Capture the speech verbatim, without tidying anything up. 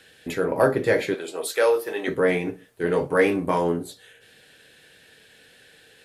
internal architecture. There's no skeleton in your brain. There are no brain bones.